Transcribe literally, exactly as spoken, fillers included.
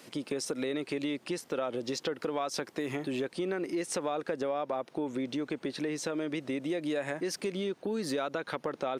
की कैसेट लेने के लिए किस तरह रजिस्टर्ड करवा सकते हैं, तो यकीनन इस सवाल का जवाब आपको वीडियो के पिछले हिस्से में भी दे दिया गया है। इसके लिए कोई ज्यादा खपड़ताल